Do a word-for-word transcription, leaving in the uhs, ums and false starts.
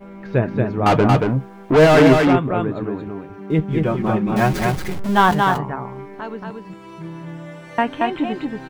Sentence, Robin. Robin. Where are Where you from, from originally? originally? If you if don't you mind me asking. Not, not at all. I was, I was... I came, I came to, to this